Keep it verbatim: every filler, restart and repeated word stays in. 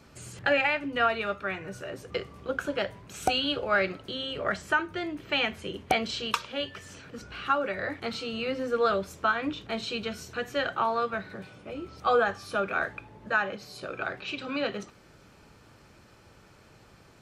Okay, I have no idea what brand this is. It looks like a C or an E or something fancy. And she takes this powder and she uses a little sponge and she just puts it all over her face. Oh, that's so dark. That is so dark. She told me that this